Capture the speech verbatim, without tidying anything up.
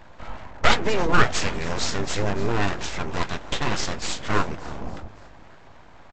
I've been watching you since you emerged from that accursed stronghold.